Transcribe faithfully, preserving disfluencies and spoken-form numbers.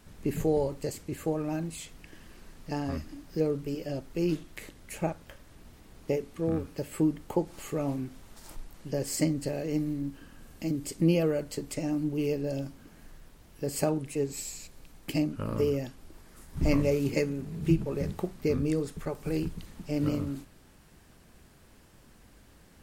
before just before lunch, uh, mm. there will be a big truck that brought mm. the food cooked from the center in and nearer to town where the the soldiers camped oh. there, and oh. they have people that cook their mm. meals properly, and oh. then